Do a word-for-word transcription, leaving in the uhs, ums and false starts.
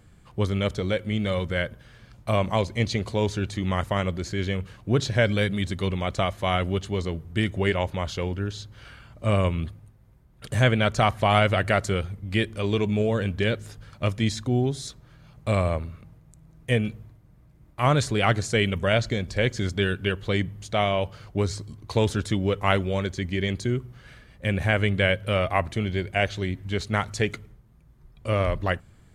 was enough to let me know that um, I was inching closer to my final decision, which had led me to go to my top five, which was a big weight off my shoulders. Um, having that top five, I got to get a little more in depth of these schools. Um, and honestly, I could say Nebraska and Texas, their their play style was closer to what I wanted to get into. And having that uh, opportunity to actually just not take uh, like